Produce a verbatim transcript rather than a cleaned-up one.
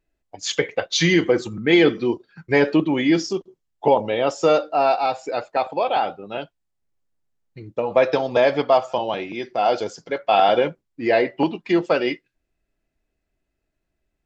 as expectativas, o medo, né, tudo isso começa a, a, a ficar aflorado, né? Então vai ter um leve bafão aí, tá? Já se prepara. E aí tudo que eu falei